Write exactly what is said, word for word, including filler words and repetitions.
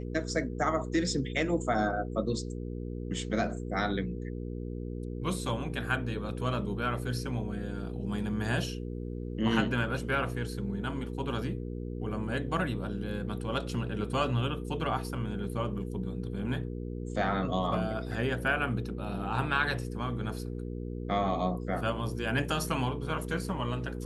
نفسك بتعرف ترسم حلو ف... فدوست، مش بدأت تتعلم وكده؟ بص، هو ممكن حد يبقى اتولد وبيعرف يرسم وما, وما ينميهاش، وحد ما امم. يبقاش بيعرف يرسم وينمي القدرة دي، ولما يكبر يبقى اللي ما اتولدش من اللي اتولد من غير القدرة أحسن من اللي اتولد بالقدرة. أنت فاهمني؟ فعلا اه عندك حق. فهي فعلا بتبقى أهم حاجة اهتمامك بنفسك. اه اه فعلا. فاهم قصدي؟ يعني أنت أصلا مولود بتعرف ترسم ولا أنت